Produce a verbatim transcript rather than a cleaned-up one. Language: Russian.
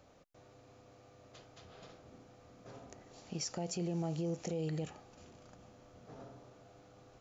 искатели могил трейлер